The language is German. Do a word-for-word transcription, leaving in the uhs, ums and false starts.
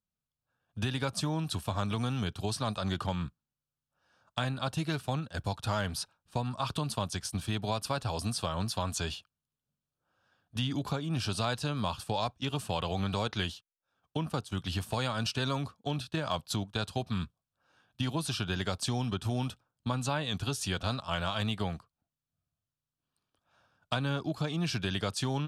Delegation zu Verhandlungen mit Russland angekommen. Ein Artikel von Epoch Times vom achtundzwanzigsten Februar zweitausendzweiundzwanzig. Die ukrainische Seite macht vorab ihre Forderungen deutlich. Unverzügliche Feuereinstellung und der Abzug der Truppen. Die russische Delegation betont, man sei interessiert an einer Einigung. Eine ukrainische Delegation